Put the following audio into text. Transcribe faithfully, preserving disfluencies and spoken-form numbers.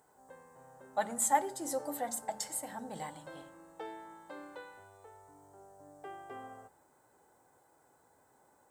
और इन सारी चीज़ों को फ्रेंड्स अच्छे से हम मिला लेंगे।